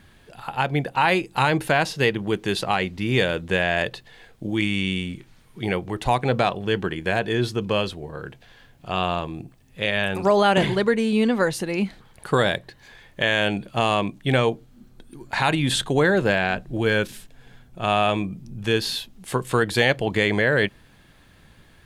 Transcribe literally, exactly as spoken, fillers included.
I mean, I, I'm fascinated with this idea that we, you know, we're talking about liberty. That is the buzzword. Um, and roll out at Liberty University. Correct. And, um, you know, how do you square that with um, this, for, for example, gay marriage?